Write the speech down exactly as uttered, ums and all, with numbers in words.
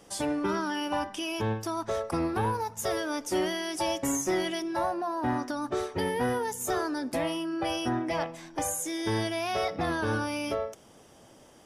しまえばきっとこの夏は充実するのもと噂の Dreaming が忘れない